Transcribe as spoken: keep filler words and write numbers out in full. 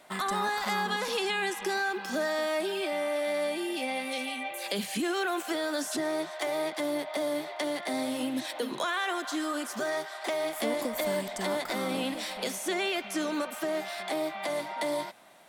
All I ever hear is complaints. If you don't feel the same, then why don't you explain? Vocalfy dot com. You say it to my face.